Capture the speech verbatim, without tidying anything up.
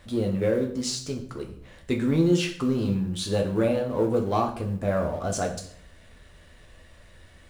again very distinctly the greenish gleams that ran over lock and barrel as I